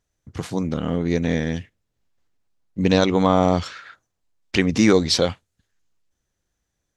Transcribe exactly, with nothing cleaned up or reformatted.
profunda, ¿no? Viene, viene de algo más primitivo, quizás.